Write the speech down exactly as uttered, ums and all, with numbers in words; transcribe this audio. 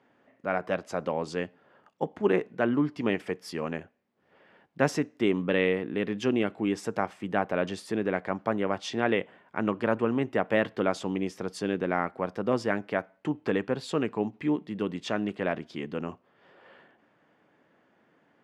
dalla terza dose oppure dall'ultima infezione. Da settembre le regioni a cui è stata affidata la gestione della campagna vaccinale hanno gradualmente aperto la somministrazione della quarta dose anche a tutte le persone con più di dodici anni che la richiedono.